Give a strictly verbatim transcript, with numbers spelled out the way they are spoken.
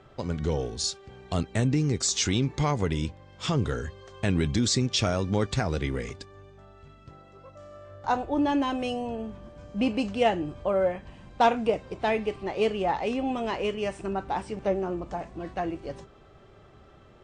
Development Goals on ending extreme poverty, hunger, and reducing child mortality rate. Ang una naming bibigyan or target, i-target na area ay yung mga areas na mataas yung maternal mortality at